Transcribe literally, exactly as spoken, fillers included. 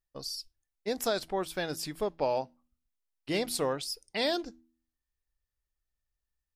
Inside Sports Fantasy Football, Game Source, and